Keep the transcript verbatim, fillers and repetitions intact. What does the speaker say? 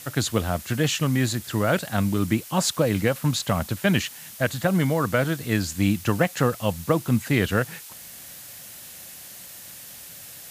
Circus will have traditional music throughout and will be Oscailge from start to finish. Now, to tell me more about it is the director of Broken Theatre,